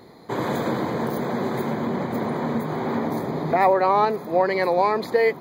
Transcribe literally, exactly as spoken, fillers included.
Powered on, warning and alarm state.